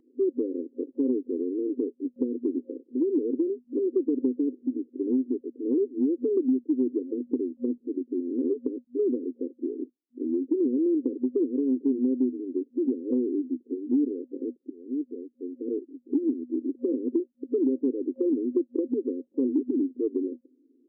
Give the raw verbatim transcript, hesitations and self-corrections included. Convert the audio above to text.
Occorre portare gradualmente il cambio di forze dell'ordine anche per dotarsi di strumenti e tecnologie con l'obiettivo di abbattere il tasso di criminalità nei vari quartieri. Negli ultimi anni in particolare anche il modo di investigare e di condurre operazioni per affrontare i crimini più disparati è cambiato radicalmente proprio grazie all'utilizzo della